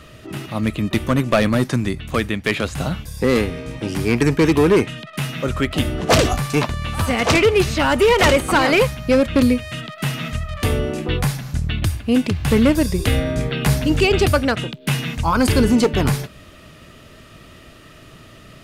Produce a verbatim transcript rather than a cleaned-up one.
ఆమెకి ఇంటికి పోనీకి భయం అవుతుంది. పోయి దింపేసి వస్తా. ఏ ఏంటి దింపేది గోలీ? और क्विकी सैटरडे नी शादी है नारे साले. ఎవర్ పెళ్లి ఏంటి? పెళ్లి ఎవరిది? ఇంకేం చెప్పకు నాకు. ఆనెస్ట్ గా నిజం చెప్పాను.